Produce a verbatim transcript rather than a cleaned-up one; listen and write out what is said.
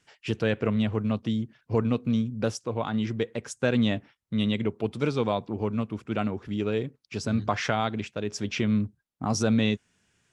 že to je pro mě hodnotný, hodnotný bez toho, aniž by externě mě někdo potvrzoval tu hodnotu v tu danou chvíli, že jsem pašák, když tady cvičím na zemi